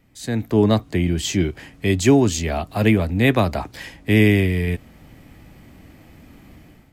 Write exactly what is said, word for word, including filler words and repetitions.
戦となっている州、ジョージアあるいはネバダ、えー